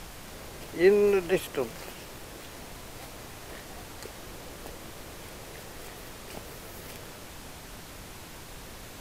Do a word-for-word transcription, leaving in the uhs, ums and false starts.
in the distance.